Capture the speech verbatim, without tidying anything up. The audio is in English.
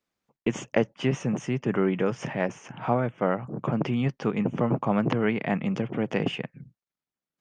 Its adjacency to the riddles has, however, continued to inform commentary and interpretation.